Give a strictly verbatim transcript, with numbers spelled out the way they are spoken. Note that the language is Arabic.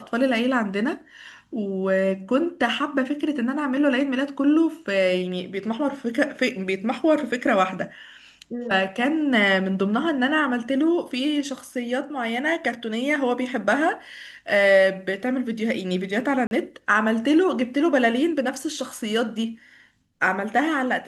اطفال العيله عندنا. وكنت حابه فكره ان انا اعمل له العيد ميلاد كله في، يعني بيتمحور في فكره في بيتمحور في فكره واحده. مم. فكان من ضمنها ان انا عملت له في شخصيات معينه كرتونيه هو بيحبها، آه، بتعمل فيديوهات، يعني فيديوهات على النت. عملت له، جبت له بلالين بنفس الشخصيات دي، عملتها علقتها